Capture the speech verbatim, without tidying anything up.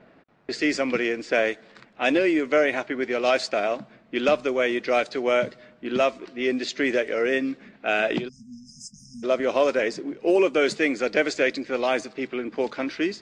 to see somebody and say, I know you're very happy with your lifestyle, you love the way you drive to work, you love the industry that you're in, uh, you love your holidays. All of those things are devastating to the lives of people in poor countries.